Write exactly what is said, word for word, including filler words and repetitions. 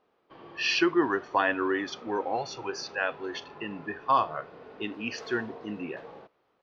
Sugar refineries were also established in Bihar in eastern India.